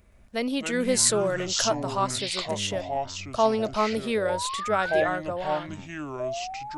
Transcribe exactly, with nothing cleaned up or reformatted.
Then he drew his sword and cut the hostages of the ship, calling upon the heroes to drive the Argo on.